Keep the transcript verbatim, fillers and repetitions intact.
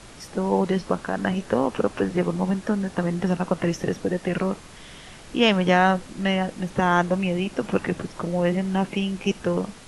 historias bacanas y todo, pero pues llegó un momento donde también empezaron a contar historias pues de terror. Y ahí me ya me, me está dando miedito porque pues como es en una finca y todo.